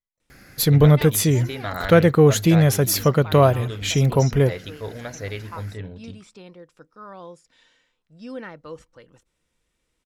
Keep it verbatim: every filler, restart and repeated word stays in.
Si îmbunătăți. Cu toate că o știi nesatisfăcătoare și incomplet. Una serie di contenuti.